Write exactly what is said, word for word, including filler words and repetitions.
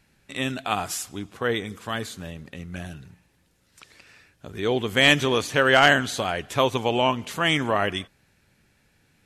in us. We pray in Christ's name, amen. Now, the old evangelist Harry Ironside tells of a long train ride he